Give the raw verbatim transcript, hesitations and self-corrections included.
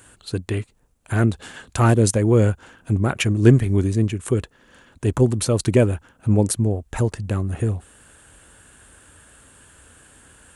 said Dick, and, tired as they were, and Matcham limping with his injured foot, they pulled themselves together and once more pelted down the hill.